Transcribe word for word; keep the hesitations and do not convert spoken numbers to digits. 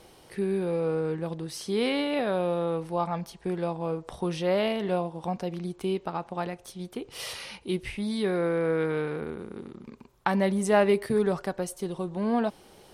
que euh, leur dossier, euh, voir un petit peu leur projet, leur rentabilité par rapport à l'activité, et puis euh, analyser avec eux leur capacité de rebond. Leur...